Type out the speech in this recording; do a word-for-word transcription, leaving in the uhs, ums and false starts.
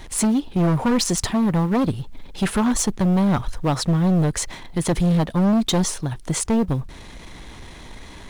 See, your horse is tired already. He froths at the mouth, whilst mine looks as if he had only just left the stable.